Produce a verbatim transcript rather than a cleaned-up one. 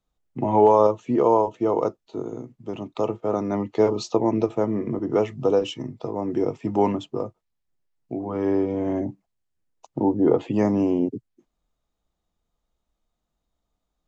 ما هو في اه في اوقات آه، بنضطر فعلا نعمل كده، بس طبعا ده فاهم ما بيبقاش ببلاش يعني، طبعا بيبقى في بونص بقى و... وبيبقى في يعني.